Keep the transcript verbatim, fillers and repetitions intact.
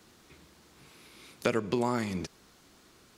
that are blind,